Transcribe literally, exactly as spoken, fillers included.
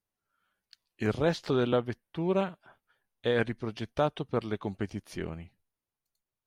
Il resto della vettura è riprogettato per le competizioni.